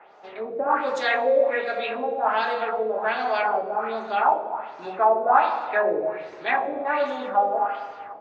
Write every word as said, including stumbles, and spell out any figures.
इंसान को चाहिए कि कभी हिम्मत का हारे करके मकाना वार मकामियों का मुकाबला करे। मैं फिर